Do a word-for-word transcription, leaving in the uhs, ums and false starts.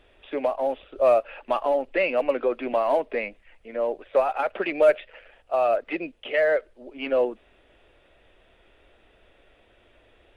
pursue my own uh, my own thing. I'm going to go do my own thing, you know. So I, I pretty much uh, didn't care, you know.